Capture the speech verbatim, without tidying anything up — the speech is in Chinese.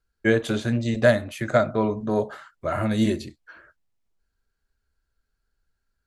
约直升机带你去看多伦多晚上的夜景。